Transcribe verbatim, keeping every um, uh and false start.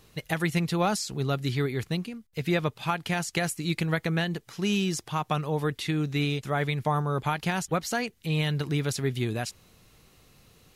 everything to us. We love to hear what you're thinking. If you have a podcast guest that you can recommend, please pop on over to the Thriving Farmer podcast website and leave us a review. That's